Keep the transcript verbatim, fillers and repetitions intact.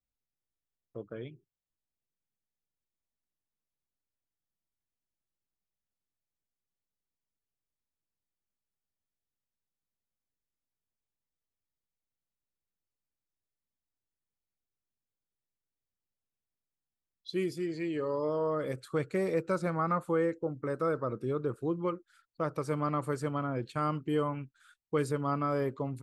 Ok, sí, sí, sí, yo, es es que esta semana fue completa de partidos de fútbol, o sea, esta semana fue semana de Champions, fue semana de